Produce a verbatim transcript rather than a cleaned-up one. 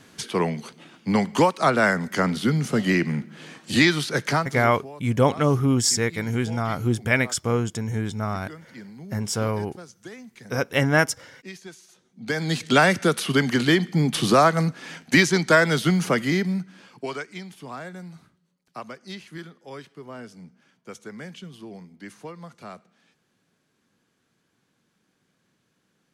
Nur Gott allein kann Sünden vergeben. Jesus erkannte out you don't know who's sick and who's not, who's been exposed and who's not. And so that, and that's Ist es denn nicht leichter zu dem Gelähmten zu sagen, dir sind deine Sünden vergeben oder ihn zu heilen? Aber ich will euch beweisen, dass der Menschensohn die Vollmacht hat,